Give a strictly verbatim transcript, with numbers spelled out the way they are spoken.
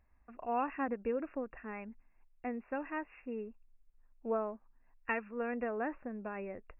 We've all had a beautiful time, and so has she. Well, I've learned a lesson by it.